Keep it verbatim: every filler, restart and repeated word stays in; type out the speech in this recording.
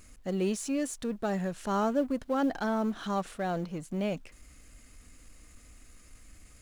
Alicia stood by her father with one arm half round his neck.